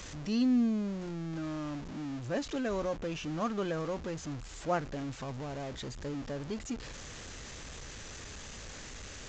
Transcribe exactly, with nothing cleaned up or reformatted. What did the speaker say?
din vestul Europei și nordul Europei sunt foarte în favoarea acestei interdicții.